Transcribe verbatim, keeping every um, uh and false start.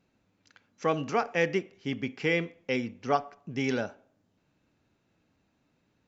From drug addict he became a drug dealer.